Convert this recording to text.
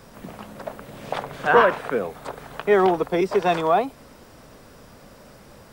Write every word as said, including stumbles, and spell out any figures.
Ah. Right, Phil. Here are all the pieces anyway.